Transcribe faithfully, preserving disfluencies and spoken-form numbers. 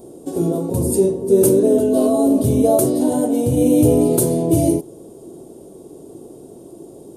그런 모습들을 넌 기억하니?